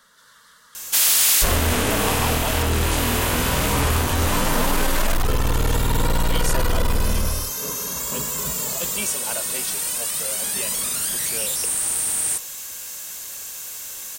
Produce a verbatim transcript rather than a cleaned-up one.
Decent adaptation of the, of the enemy, which uh,